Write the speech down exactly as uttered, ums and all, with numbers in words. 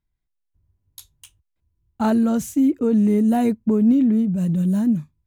A lọ sí Olè Láípo nílùú Ìbàdàn lánàá